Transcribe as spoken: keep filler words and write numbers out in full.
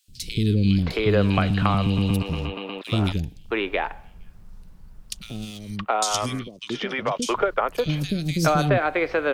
Tatum. Tatum, Mike Conley. Who do you got? Who do you got? Um, um, did you leave off Luka Doncic? Uh, I, think, I, think, I think I said